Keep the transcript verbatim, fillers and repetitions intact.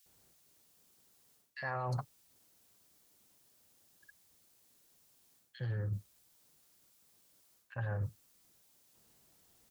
Sao hông? Ừm. À.